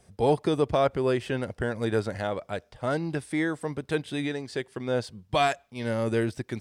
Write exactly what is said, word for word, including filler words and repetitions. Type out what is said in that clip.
Bulk of the population apparently doesn't have a ton to fear from potentially getting sick from this, but, you know, there's the